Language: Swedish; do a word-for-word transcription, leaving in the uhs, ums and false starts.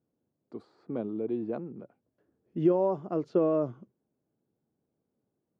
då smäller det igen där. Ja, alltså